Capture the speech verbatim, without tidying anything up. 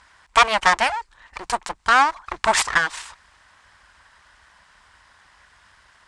Danny had haar ding, en trok de pauw en poeste af.